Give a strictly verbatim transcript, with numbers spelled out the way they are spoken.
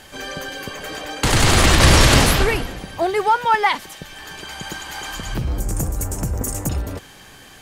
Three! Only one more left!